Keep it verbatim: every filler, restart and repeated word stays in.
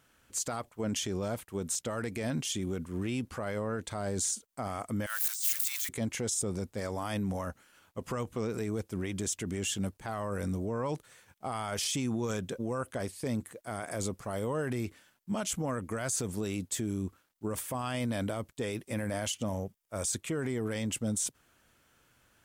stopped when she left, would start again. She would reprioritize uh, America's strategic interests so that they align more appropriately with the redistribution of power in the world. Uh, she would work, I think, uh, as a priority much more aggressively to refine and update international uh, security arrangements.